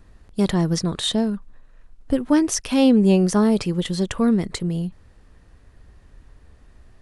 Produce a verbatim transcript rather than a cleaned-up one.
Yet I was not so. But whence came the anxiety which was a torment to me?